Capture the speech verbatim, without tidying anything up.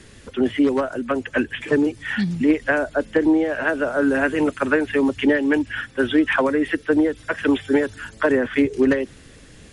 التونسية والبنك الإسلامي للتنمية. هذا هذين القرضين سيمكنان من تزويد حوالي ستمائة أكثر من ستمائة قرية في ولاية